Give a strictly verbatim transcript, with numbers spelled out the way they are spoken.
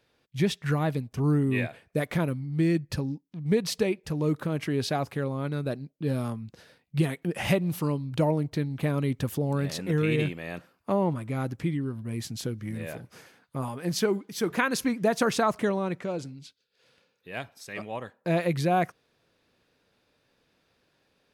just driving through yeah. that kind of mid to mid state to low country of South Carolina, that um, yeah, heading from Darlington County to Florence man, area. The P D, man. Oh my God, the P D River Basin, so beautiful. Yeah. Um, and so, so kind of speak. That's our South Carolina cousins. Yeah, same water. Uh, exactly.